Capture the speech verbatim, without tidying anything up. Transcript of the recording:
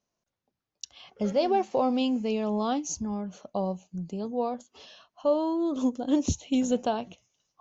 As they were forming their lines north of Dilworth, Howe launched his attack.